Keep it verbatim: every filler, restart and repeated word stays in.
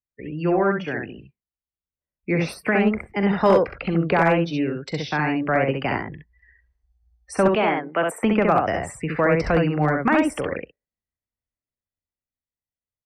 your journey. Your strength and hope can guide you to shine bright again. So again, let's think about this before I tell you more of my story.